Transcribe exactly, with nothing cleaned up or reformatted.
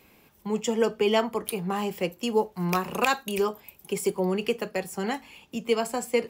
Muchos lo pelan porque es más efectivo, más rápido que se comunique esta persona y te vas a hacer